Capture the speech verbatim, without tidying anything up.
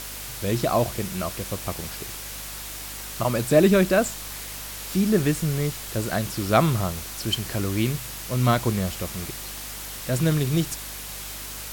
welche auch hinten auf der Verpackung steht. Warum erzähle ich euch das? Viele wissen nicht, dass es einen Zusammenhang zwischen Kalorien und Makronährstoffen gibt. Das ist nämlich nichts